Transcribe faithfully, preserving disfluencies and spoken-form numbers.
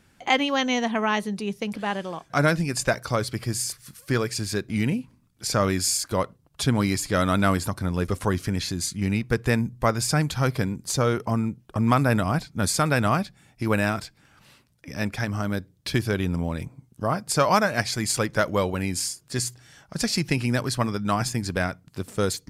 Anywhere near the horizon, do you think about it a lot? I don't think it's that close because Felix is at uni, so he's got two more years to go, and I know he's not going to leave before he finishes uni. But then by the same token, so on, on Monday night, no, Sunday night, he went out and came home at two thirty in the morning, right? So I don't actually sleep that well when he's just – I was actually thinking that was one of the nice things about the first